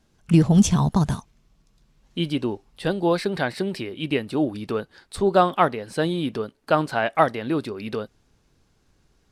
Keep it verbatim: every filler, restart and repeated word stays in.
吕红桥报道。一季度全国生产生铁 一点九五亿吨，粗钢 二点三一亿吨，钢材 二点六九亿吨。